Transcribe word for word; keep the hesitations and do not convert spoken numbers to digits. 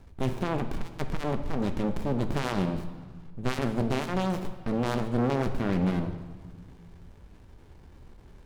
incumbent upon the public in two battalions, that of the daily and that of the military men.